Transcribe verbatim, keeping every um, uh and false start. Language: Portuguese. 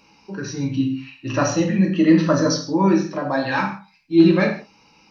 assim, que ele está sempre querendo fazer as coisas, trabalhar, e ele vai